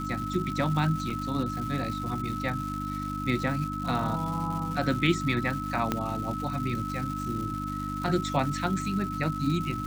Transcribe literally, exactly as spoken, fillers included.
讲就比较慢节奏的，相对来说它没有这样，没有这样啊，呃、它的 bass 没有这样高啊，然后它没有这样子，它的传唱性会比较低一点